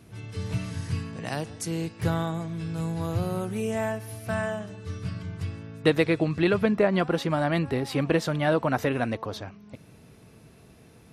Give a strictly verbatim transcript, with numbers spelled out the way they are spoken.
Desde que cumplí los veinte años aproximadamente, siempre he soñado con hacer grandes cosas.